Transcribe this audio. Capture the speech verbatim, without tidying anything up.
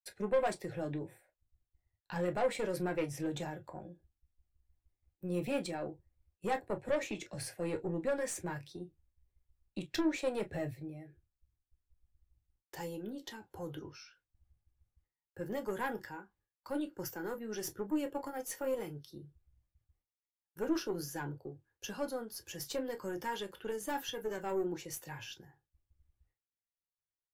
spróbować tych lodów, ale bał się rozmawiać z lodziarką. Nie wiedział, jak poprosić o swoje ulubione smaki i czuł się niepewnie. Tajemnicza podróż. Pewnego ranka konik postanowił, że spróbuje pokonać swoje lęki. Wyruszył z zamku, przechodząc przez ciemne korytarze, które zawsze wydawały mu się straszne.